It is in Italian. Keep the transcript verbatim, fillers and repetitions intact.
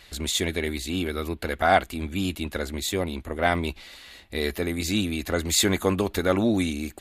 trasmissioni televisive da tutte le parti, inviti in trasmissioni, in programmi eh, televisivi, trasmissioni condotte da lui,